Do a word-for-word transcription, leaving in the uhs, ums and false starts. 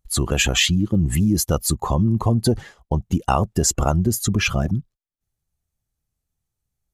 zu recherchieren, wie es dazu kommen konnte und die Art des Brandes zu beschreiben?